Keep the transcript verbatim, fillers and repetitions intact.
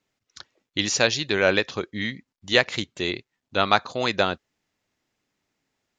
Il s'agit de la lettre U diacritée d'un macron et d'un T.